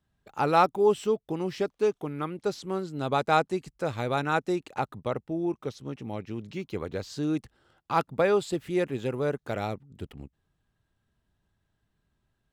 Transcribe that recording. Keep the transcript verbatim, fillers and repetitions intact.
علاقہٕ اوسُکھ کنۄہ شیتھ تہٕ کنُنمنتھ منٛز نباتاتٕک تہٕ حیواناتٕک اکھ بھرپور قٕسمٕچ موجودگی کہِ وجہہ سۭتۍ اکھ بایوسفیئر ریزرو قرار دِیُتمُت۔